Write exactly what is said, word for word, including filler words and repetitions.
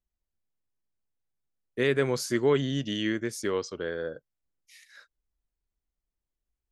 えー、でもすごいいい理由ですよ、それ。